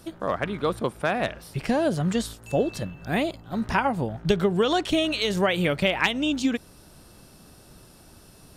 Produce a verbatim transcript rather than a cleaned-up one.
Bro, how do you go so fast? Because I'm just Fulton, all right? I'm powerful. The Gorilla King is right here, okay? I need you to...